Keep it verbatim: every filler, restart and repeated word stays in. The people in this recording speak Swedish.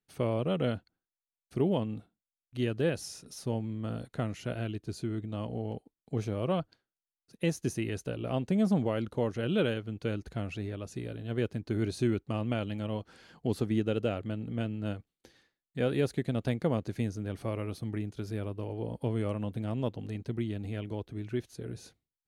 förare från G D S som kanske är lite sugna att, att köra S T C istället. Antingen som wildcards eller eventuellt kanske hela serien. Jag vet inte hur det ser ut med anmälningar och, och så vidare där. Men, men jag, jag skulle kunna tänka mig att det finns en del förare som blir intresserade av, av att göra någonting annat om det inte blir en hel gatubil Drift Series.